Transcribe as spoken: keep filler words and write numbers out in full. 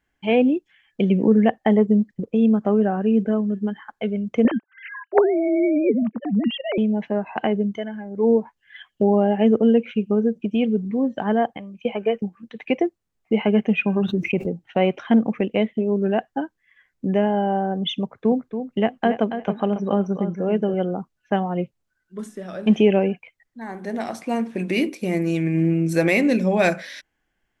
هالي اللي بيقولوا لا لازم نكتب قايمة طويلة عريضة ونضمن حق بنتنا، قايمة فحق بنتنا هيروح. وعايزة اقول لك في جوازات كتير بتبوظ على ان في حاجات المفروض تتكتب، في حاجات مش المفروض تتكتب، فيتخانقوا في الاخر يقولوا لا ده مش مكتوب. لا طب طب خلاص بقى ظبط الجوازة ويلا سلام عليكم. بصي هقول انتي ايه لك، رأيك؟ احنا عندنا اصلا في البيت يعني من زمان اللي هو